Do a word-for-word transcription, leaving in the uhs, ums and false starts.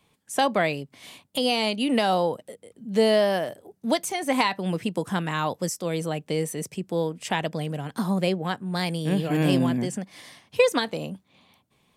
So brave. And, you know, the what tends to happen when people come out with stories like this is people try to blame it on, oh, they want money mm-hmm. or they want this. Here's my thing.